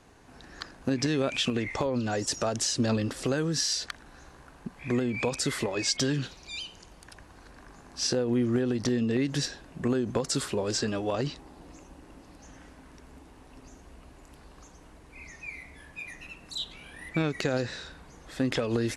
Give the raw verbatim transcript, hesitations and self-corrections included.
They do actually pollinate bad smelling flowers. Blue butterflies do. So we really do need blue butterflies in a way. Okay, I think I'll leave